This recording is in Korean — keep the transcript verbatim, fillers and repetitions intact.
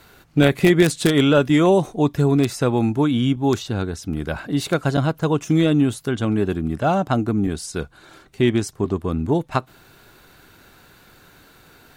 네, 케이비에스 제일 라디오 오태훈의 시사본부 이 부 시작하겠습니다. 이 시각 가장 핫하고 중요한 뉴스들 정리해드립니다. 방금 뉴스 케이비에스 보도본부 박